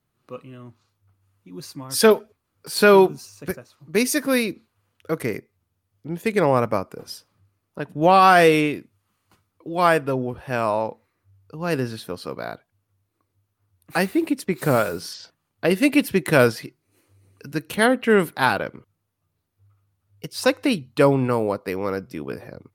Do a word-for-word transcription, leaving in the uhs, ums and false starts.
but you know, he was smart. So, so successful. B- basically, okay, I'm thinking a lot about this. Like, why, why the hell, why does this feel so bad? I think it's because, I think it's because he, the character of Adam, it's like they don't know what they want to do with him.